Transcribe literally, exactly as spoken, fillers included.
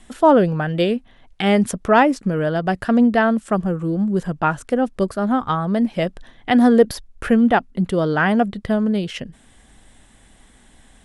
The following Monday, Anne surprised Marilla by coming down from her room with her basket of books on her arm and hip and her lips primed up into a line of determination.